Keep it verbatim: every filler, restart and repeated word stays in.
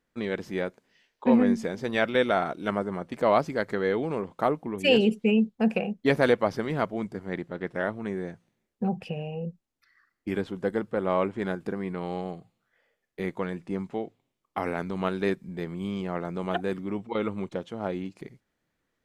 universidad, Ujú. comencé a enseñarle la, la matemática básica que ve uno, los cálculos y eso. Sí, sí, ok, Y hasta le pasé mis apuntes, Mary, para que te hagas una idea. ok. Y resulta que el pelado al final terminó eh, con el tiempo hablando mal de, de mí, hablando mal del grupo de los muchachos ahí, que